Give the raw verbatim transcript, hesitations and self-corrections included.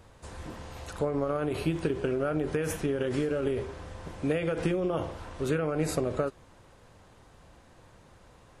tako imenovani hitri preliminarni testi reagirali negativno oziroma niso nakazali